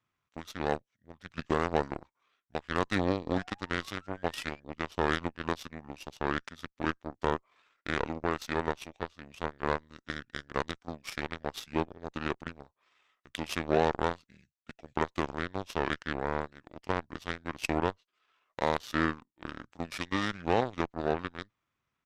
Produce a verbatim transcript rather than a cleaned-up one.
pues se va a multiplicar el valor. Imagínate vos hoy que tenés esa información, vos ya sabés lo que es la celulosa, sabés que se puede exportar eh, algo parecido a la soja, se usa en grandes, en, en grandes producciones masivas como materia prima. Entonces vos agarrás y te compras terreno, sabés que van a venir otras empresas inversoras a hacer eh, producción de derivados, ya probablemente